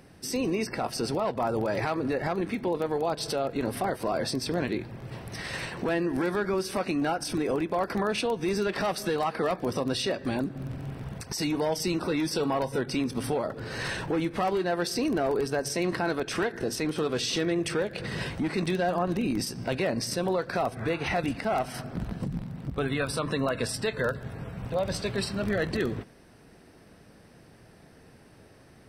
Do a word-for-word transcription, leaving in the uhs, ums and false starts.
Seen these cuffs as well, by the way. How many, how many people have ever watched, uh, you know, Firefly or seen Serenity? When River goes fucking nuts from the Odie Bar commercial, these are the cuffs they lock her up with on the ship, man. So you've all seen Clayuso Model thirteens before. What you've probably never seen, though, is that same kind of a trick, that same sort of a shimming trick. You can do that on these. Again, similar cuff, big, heavy cuff. But if you have something like a sticker, do I have a sticker sitting up here? I do.